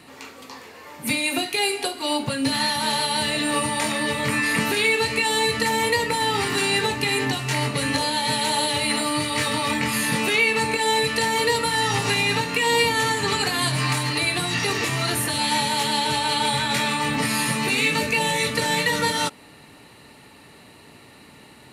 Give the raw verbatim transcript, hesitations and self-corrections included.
Viva quem tocou o pandeiro, viva quem tem na mão, viva quem tocou o pandeiro, viva quem tem na mão, viva quem há de lograr o menino no teu coração, viva quem tem na mão.